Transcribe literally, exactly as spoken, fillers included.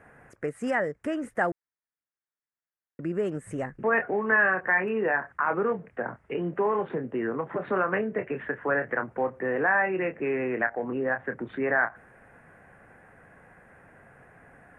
especial que instauró vivencia. Fue una caída abrupta en todos los sentidos. No fue solamente que se fuera el transporte del aire, que la comida se pusiera